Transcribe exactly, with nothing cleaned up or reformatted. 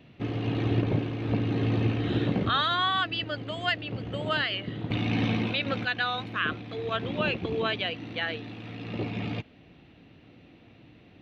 อ๋อมีหมึกด้วยมีหมึกด้วยมีหมึกกระดองสามตัวด้วยตัวใหญ่